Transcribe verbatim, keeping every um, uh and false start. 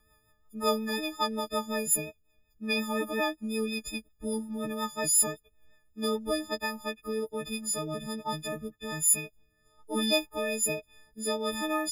Normalerweise মেহৰগৰাক Neolithic পোহ মনোৱা শস্যত নব্বৈ শতাংশতকৈও অধিক যৱধান অন্তৰ্ভুক্ত আছে। উল্লেখ কৰে যে যৱধানৰ